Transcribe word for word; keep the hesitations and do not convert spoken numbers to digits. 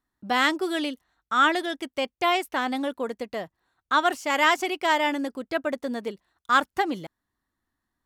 ബാങ്കുകളിൽ ആളുകൾക്ക് തെറ്റായ സ്ഥാനങ്ങൾ കൊടുത്തിട്ട് അവർ ശരാശരിക്കാരാണെന്ന് കുറ്റപ്പെടുത്തുന്നതിൽ അർത്ഥമില്ല.